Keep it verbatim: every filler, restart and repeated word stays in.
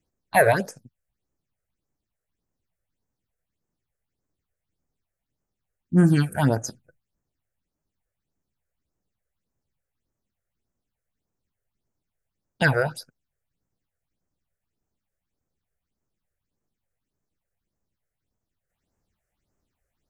Evet. Hı hı, evet. Evet.